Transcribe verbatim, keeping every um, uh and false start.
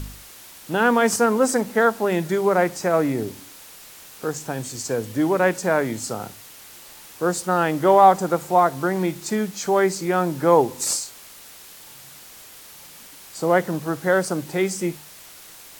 Now, my son, listen carefully and do what I tell you. First time she says, do what I tell you, son. Verse nine, go out to the flock, bring me two choice young goats, so I can prepare some tasty